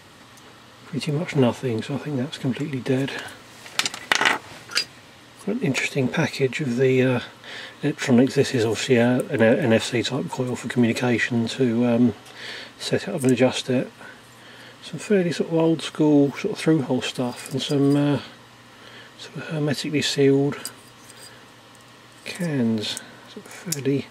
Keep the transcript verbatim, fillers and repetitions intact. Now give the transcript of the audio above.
pretty much nothing, so I think that's completely dead. Got an interesting package of the uh, electronics. This is obviously a, an N F C type coil for communication to um, set it up and adjust it. Some fairly sort of old school sort of through hole stuff, and some uh, sort of hermetically sealed cans. Sort of fairly